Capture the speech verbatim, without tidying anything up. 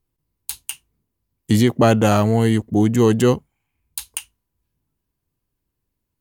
Ìyípadà àwọn ipò ojú ọjọ́.